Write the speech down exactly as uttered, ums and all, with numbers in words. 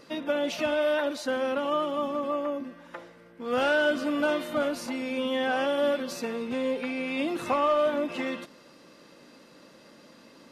بشر سرام و از نفسی عرصه این خاک